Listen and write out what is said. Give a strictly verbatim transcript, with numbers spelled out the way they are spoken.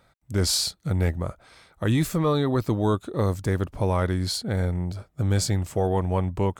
this enigma. Are you familiar with the work of David Paulides and the Missing four one one book